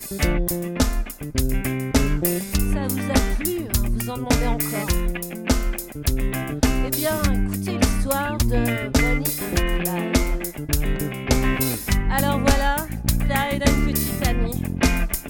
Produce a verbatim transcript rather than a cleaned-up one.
Ça vous a plu, hein, vous en demandez encore. Eh bien, écoutez l'histoire de Bonnie and Clyde. Alors voilà, Clyde a une petite amie.